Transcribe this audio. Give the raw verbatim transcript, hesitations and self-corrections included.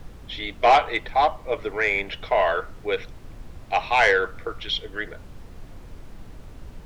She bought a top-of-the-range car with a hire purchase agreement.